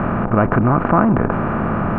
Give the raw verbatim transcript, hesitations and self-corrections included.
but I could not find it.